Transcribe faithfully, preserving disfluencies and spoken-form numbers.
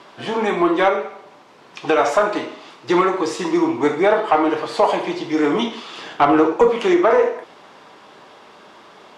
journée mondiale de la santé jëmale ko si mbirum wér-gu-yaram xam ne dafa sooxe fii ci biir réew mi am na hôpitaux yu bare